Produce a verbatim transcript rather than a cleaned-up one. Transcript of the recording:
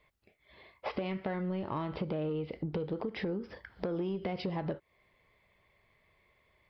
Stand firmly on today's biblical truth. Believe that you have the